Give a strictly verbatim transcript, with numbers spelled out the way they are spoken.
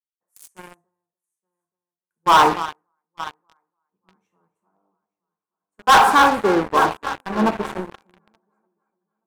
white. So that's how you do one. And then obviously